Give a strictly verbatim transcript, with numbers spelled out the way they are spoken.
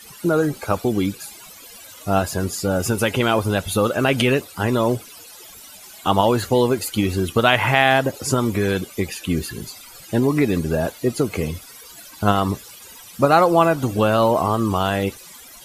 another couple weeks uh, since uh, since I came out with an episode, and I get it. I know I'm always full of excuses, but I had some good excuses, and we'll get into that. It's okay. Um, but I don't want to dwell on my